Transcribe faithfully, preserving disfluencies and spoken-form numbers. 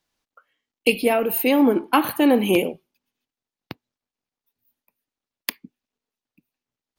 Ik jou de filmen acht en in heal.